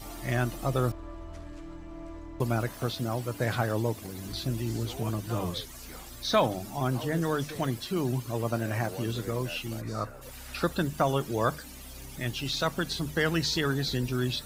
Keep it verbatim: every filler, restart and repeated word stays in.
and other diplomatic personnel that they hire locally, and Cindy was one of those. So, on January twenty-second, eleven and a half years ago, she uh, tripped and fell at work, and she suffered some fairly serious injuries